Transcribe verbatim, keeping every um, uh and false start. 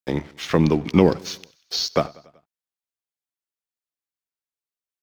from the north. Stop.